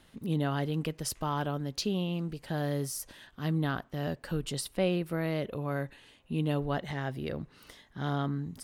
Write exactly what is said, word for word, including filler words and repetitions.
you know, I didn't get the spot on the team because I'm not the coach's favorite, or, you know, what have you. Um,